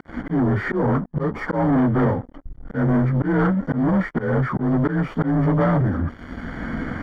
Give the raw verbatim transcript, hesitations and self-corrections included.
He was short but strongly built, and his beard and mustache were the biggest things about him.